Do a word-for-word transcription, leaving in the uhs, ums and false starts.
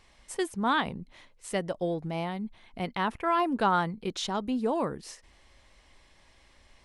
"'This is mine," said the old man, "and after I am gone it shall be yours."